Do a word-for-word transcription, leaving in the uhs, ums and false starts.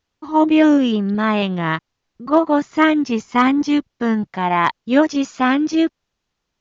保病院前が午後さんじさんじゅっぷんからよじさんじゅっぷん